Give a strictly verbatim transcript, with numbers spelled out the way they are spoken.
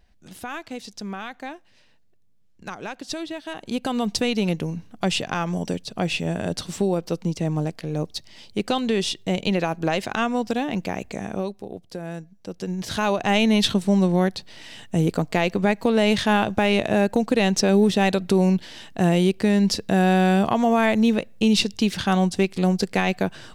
Vaak heeft het te maken... Nou, laat ik het zo zeggen. Je kan dan twee dingen doen als je aanmoddert. Als je het gevoel hebt dat het niet helemaal lekker loopt. Je kan dus eh, inderdaad blijven aanmodderen en kijken. Hopen op de, dat het gouden ei ineens gevonden wordt. Uh, je kan kijken bij collega, bij uh, concurrenten, hoe zij dat doen. Uh, je kunt uh, allemaal maar nieuwe initiatieven gaan ontwikkelen om te kijken